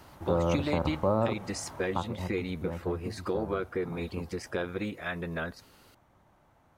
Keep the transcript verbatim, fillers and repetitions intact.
postulated a dispersion theory before his co-worker made his discovery and announced